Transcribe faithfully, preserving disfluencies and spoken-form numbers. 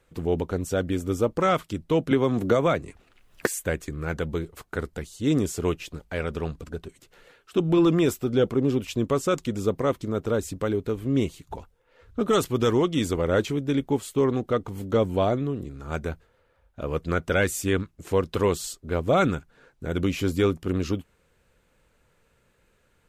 В оба конца без дозаправки топливом в Гаване. Кстати, надо бы в Картахене срочно аэродром подготовить, чтобы было место для промежуточной посадки и дозаправки на трассе полета в Мехико. Как раз по дороге и заворачивать далеко в сторону, как в Гавану, не надо. А вот на трассе Форт-Росс-Гавана надо бы еще сделать промежуток.